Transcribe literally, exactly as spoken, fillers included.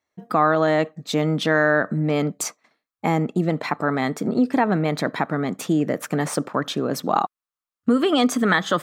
garlic, ginger, mint, and even peppermint. And you could have a mint or peppermint tea that's going to support you as well. Moving into the menstrual